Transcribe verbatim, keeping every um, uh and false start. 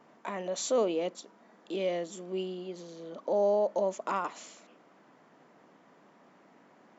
and the Soviet is with all of us.